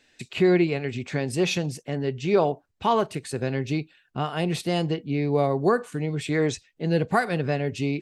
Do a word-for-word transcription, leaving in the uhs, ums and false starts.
security, energy transitions, and the geopolitics of energy. Uh, I understand that you uh, worked for numerous years in the Department of Energy